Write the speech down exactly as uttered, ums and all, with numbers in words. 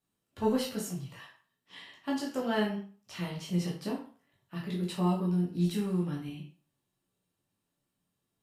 보고 싶었습니다. 한 주 동안 잘 지내셨죠? 아, 그리고 저하고는 이 주 만에